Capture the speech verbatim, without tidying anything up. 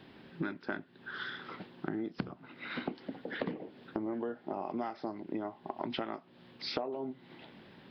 and then ten. Alright, so remember, uh, I'm not some, you know, I'm trying to sell them.